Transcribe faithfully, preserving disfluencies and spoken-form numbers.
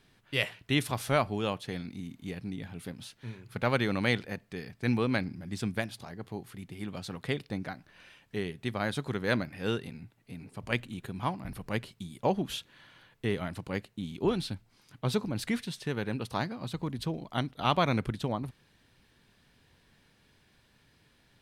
Ja, det er fra før hovedaftalen i, i atten nioghalvfems. Mm. For der var det jo normalt, at øh, den måde, man, man ligesom vandt strækker på, fordi det hele var så lokalt dengang, øh, det var jo, så kunne det være, at man havde en, en fabrik i København, og en fabrik i Aarhus, øh, og en fabrik i Odense. Og så kunne man skiftes til at være dem, der strækker, og så kunne de to an- arbejderne på de to andre